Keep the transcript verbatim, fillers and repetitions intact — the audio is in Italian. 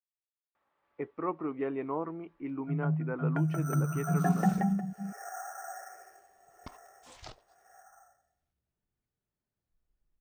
E proprio viali enormi illuminati dalla luce della pietra lunare.